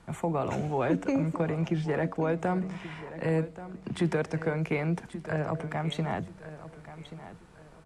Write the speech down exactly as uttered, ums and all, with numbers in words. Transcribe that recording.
A fogalom volt, amikor én kisgyerek voltam. Csütörtökönként apukám csinált